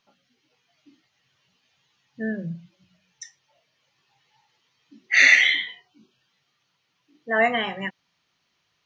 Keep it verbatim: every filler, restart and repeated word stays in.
อืมแล้วยังไงอะเนี่ย